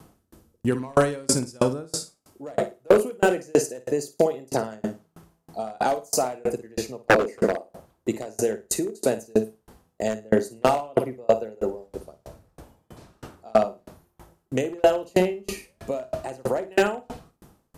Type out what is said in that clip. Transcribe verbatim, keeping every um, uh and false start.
Your Marios and Zeldas? Right. Those would not exist at this point in time uh, outside of the traditional publisher model because they're too expensive and there's not a lot of people out there that are willing to fund them. Um, maybe that'll change, but as of right now,